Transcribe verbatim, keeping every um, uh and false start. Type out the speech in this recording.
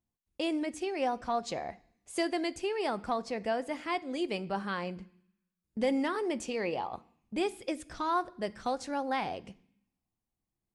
in material culture. So the material culture goes ahead, leaving behind the non-material. This is called the cultural leg.